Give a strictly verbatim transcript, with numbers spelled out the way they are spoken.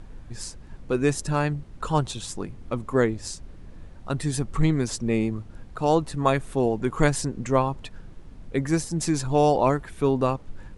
but this time consciously of grace. Unto supremest name, called to my full, the crescent dropped, existence's whole arc filled up,